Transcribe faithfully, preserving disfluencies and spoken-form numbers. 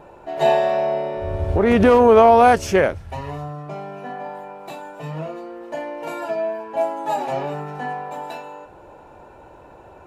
What are you doing with all that shit?